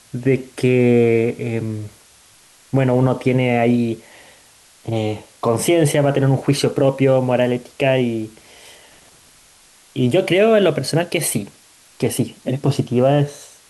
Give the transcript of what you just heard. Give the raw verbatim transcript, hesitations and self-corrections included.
de que, em, bueno, uno tiene ahí eh, conciencia, va a tener un juicio propio, moral, ética, y, y yo creo en lo personal que sí, que sí, es positiva,